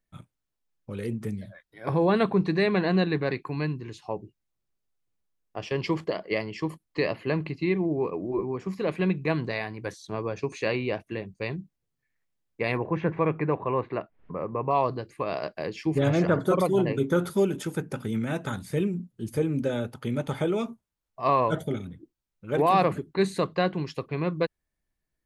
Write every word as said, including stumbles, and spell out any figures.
ولا ايه الدنيا؟ هو انا كنت دايما انا اللي بريكومند لاصحابي، عشان شفت يعني شفت افلام كتير و... و... وشفت الافلام الجامده يعني، بس ما بشوفش اي افلام، فاهم؟ يعني بخش اتفرج كده وخلاص، لا ب... بقعد أتف... اشوف يعني هش... انت هتفرج بتدخل على ايه. بتدخل تشوف التقييمات على الفيلم الفيلم ده تقييماته حلوة، اه، ادخل عليه، غير كده واعرف لا. القصه بتاعته، مش تقييمات بس.